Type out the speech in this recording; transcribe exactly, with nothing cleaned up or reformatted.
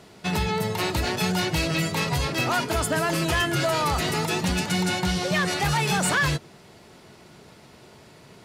Otros te van mirando.